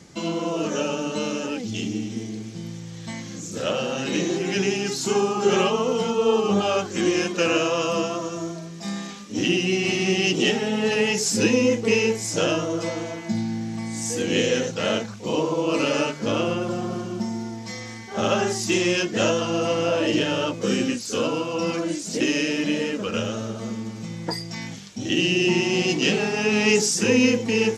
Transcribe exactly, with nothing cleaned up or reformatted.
Дороги залегли в сугробах ветра, и не сыпется светок пороха, оседая пыльцой серебра. И не сыпется